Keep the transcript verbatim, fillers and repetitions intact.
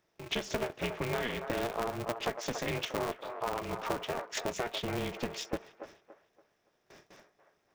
Just to let people know, the, um, the Plexus Interop um, project has actually moved into the